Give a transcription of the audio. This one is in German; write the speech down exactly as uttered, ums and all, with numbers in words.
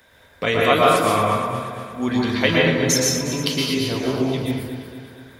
Bei Wallfahrt wurde die Heilige Messe um die Kirche herum impfen.